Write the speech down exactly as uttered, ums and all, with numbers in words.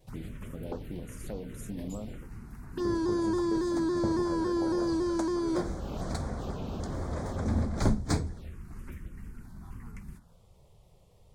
Quando eu era criança, saía do cinema.